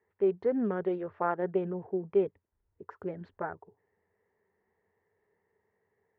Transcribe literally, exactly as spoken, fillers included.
"They didn't murder your father, they know who did," exclaims Pargo.